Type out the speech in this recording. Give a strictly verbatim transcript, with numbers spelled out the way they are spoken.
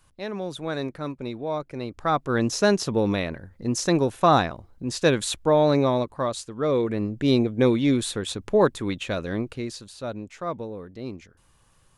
Animals when in company walk in a proper and sensible manner, in single file, instead of sprawling all across the road and being of no use or support to each other in case of sudden trouble or danger.